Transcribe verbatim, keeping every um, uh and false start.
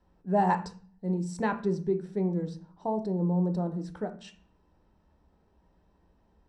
That, and he snapped his big fingers, halting a moment on his crutch.